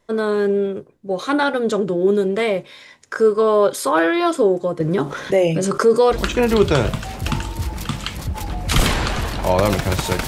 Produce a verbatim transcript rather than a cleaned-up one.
는 뭐 한아름 정도 오는데 그거 썰려서 오거든요. 네. 그래서 그걸. What you gonna do with that? Oh, that would be kind of sick.